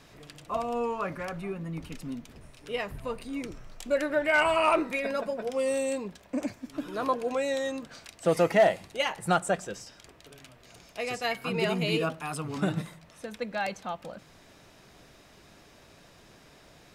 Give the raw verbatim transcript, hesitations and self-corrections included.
Oh, I grabbed you and then you kicked me. Yeah, fuck you. I'm beating up a woman. And I'm a woman. So it's okay. Yeah. It's not sexist. I got that female I'm getting hate. beat up as a woman. Says the guy topless.